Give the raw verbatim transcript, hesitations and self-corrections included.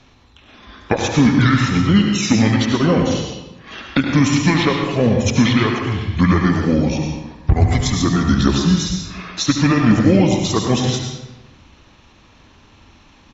Parce qu'il est fondé sur mon expérience. Et que ce que j'apprends, ce que j'ai appris de la névrose pendant toutes ces années d'exercice, c'est que la névrose, ça consiste